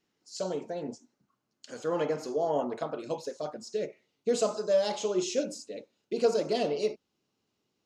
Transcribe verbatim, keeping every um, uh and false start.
so many things are thrown against the wall and the company hopes they fucking stick. Here's something that actually should stick. Because again, it